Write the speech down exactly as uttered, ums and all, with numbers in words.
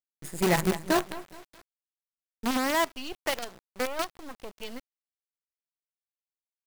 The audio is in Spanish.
No sé si la has visto. No la vi, pero veo como que tiene